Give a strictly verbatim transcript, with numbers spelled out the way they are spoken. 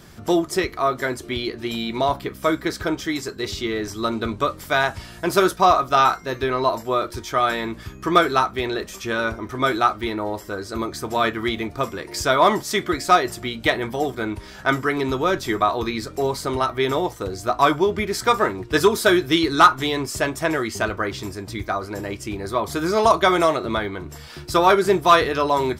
Baltic are going to be the market focus countries at this year's London Book Fair, and so as part of that they're doing a lot of work to try and promote Latvian literature and promote Latvian authors amongst the wider reading public. So I'm super excited to be getting involved and, and bringing the word to you about all these awesome Latvian authors that I will be discovering. There's also the Latvian centenary celebrations in two thousand eighteen as well, so there's a lot going on at the moment. So I was invited along